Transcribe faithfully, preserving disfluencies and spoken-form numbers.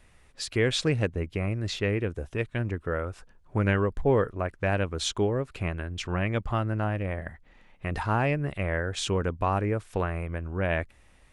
Scarcely had they gained the shade of the thick undergrowth when a report like that of a score of cannons rang upon the night air, and high in the air soared a body of flame and wreck